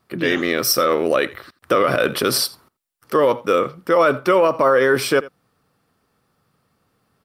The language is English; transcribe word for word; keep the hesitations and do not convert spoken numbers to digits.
academia. Yeah. So like, go ahead, just throw up the throw throw up our airship.